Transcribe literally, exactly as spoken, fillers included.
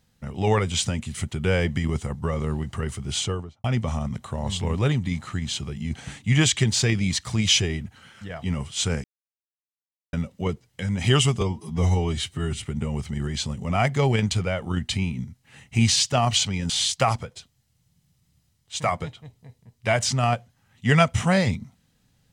Lord, I just thank you for today. Be with our brother. We pray for this service. Honey behind the cross, mm-hmm. Lord. Let him decrease so that you you just can say these cliched, yeah. you know, say. And what and here's what the the Holy Spirit's been doing with me recently. When I go into that routine, he stops me and stop it. Stop it. That's not, you're not praying.